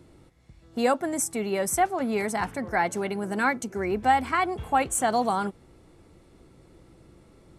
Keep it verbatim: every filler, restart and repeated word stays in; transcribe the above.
He opened the studio several years after graduating with an art degree, but hadn't quite settled on